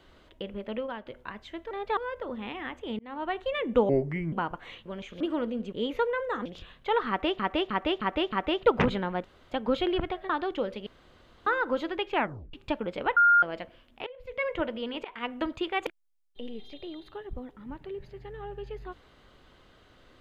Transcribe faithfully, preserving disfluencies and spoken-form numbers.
এর ভেতরেও আছে তো না যাওয়া তো হ্যাঁ আছে। এর নাম আবার কি না ডগি। বাবা কোনো শুনি কোনোদিন এইসব নাম না। চলো হাতে হাতে হাতে হাতে হাতে একটু ঘষে নেওয়া যাক। ঘষে লিপে দেখা আদৌ চলছে কি? হ্যাঁ ঘষে তো দেখছি আর ঠিকঠাক রয়েছে। এবার দেওয়া যাক। এই লিপস্টিকটা আমি ঠোঁটে দিয়ে নিয়েছি, একদম ঠিক আছে। এই লিপস্টিকটা ইউজ করার পর আমার তো লিপস্টিক যেন আরো বেশি সফট